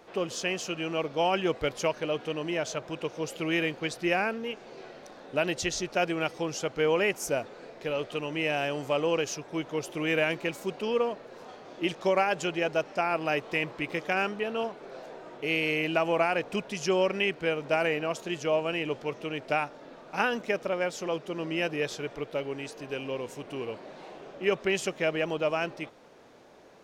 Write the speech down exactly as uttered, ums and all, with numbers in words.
Il senso di un orgoglio per ciò che l'autonomia ha saputo costruire in questi anni, la necessità di una consapevolezza che l'autonomia è un valore su cui costruire anche il futuro, il coraggio di adattarla ai tempi che cambiano e lavorare tutti i giorni per dare ai nostri giovani l'opportunità, anche attraverso l'autonomia, di essere protagonisti del loro futuro. Io penso che abbiamo davanti